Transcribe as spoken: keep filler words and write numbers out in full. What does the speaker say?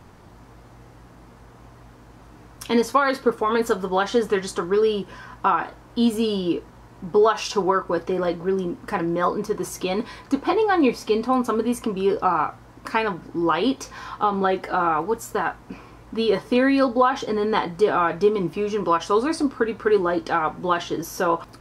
And as far as performance of the blushes, they're just a really uh, easy blush to work with. They like really kind of melt into the skin. Depending on your skin tone, some of these can be uh, kind of light. Um, like, uh, what's that? The Ethereal blush, and then that uh, Dim Infusion blush. Those are some pretty, pretty light uh, blushes. So